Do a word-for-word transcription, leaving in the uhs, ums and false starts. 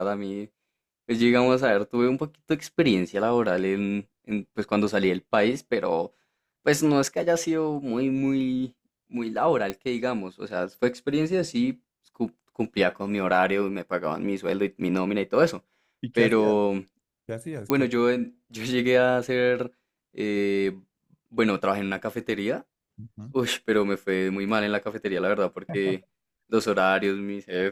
Para mí, pues llegamos a ver, tuve un poquito de experiencia laboral en, en, pues cuando salí del país, pero pues no es que haya sido muy, muy, muy laboral que digamos, o sea, fue experiencia sí, cu- cumplía con mi horario, me pagaban mi sueldo y mi nómina y todo eso, ¿Y qué hacías? pero ¿Qué hacías? bueno, ¿Qué? yo, en- yo llegué a hacer, eh, bueno, trabajé en una cafetería. Ujú. Uy, pero me fue muy mal en la cafetería, la verdad, porque los horarios, mis jefes,